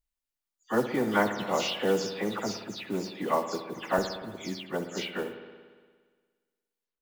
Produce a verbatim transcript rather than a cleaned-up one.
Murphy and McIntosh share the same constituency office in Cardston, East Renfrewshire.